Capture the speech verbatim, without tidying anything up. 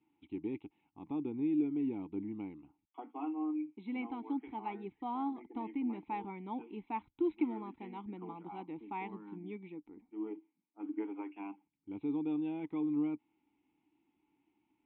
du Québec entend donner le meilleur de lui-même. J'ai l'intention de travailler fort, tenter de me faire un nom et faire tout ce que mon entraîneur me demandera de faire du mieux que je peux. La saison dernière, Colin Rath